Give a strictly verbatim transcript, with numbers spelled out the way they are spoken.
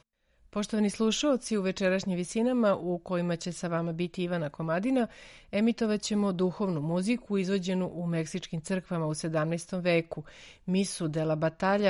Poštovani slušaoci, u večerašnjim visinama u kojima će sa vama biti Ivana Komadina, emitovat ćemo duhovnu muziku izvođenu u meksičkim crkvama u sedamnaestom veku, Misu de la Batalja